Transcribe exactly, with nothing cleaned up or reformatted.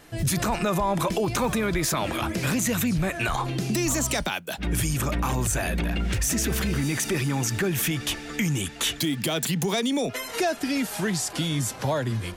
Du trente novembre au trente et un décembre. Réservez maintenant. Des escapades. Vivre All Z. C'est s'offrir une expérience golfique unique. Des gâteries pour animaux. Gâteries Friskies Party Mix.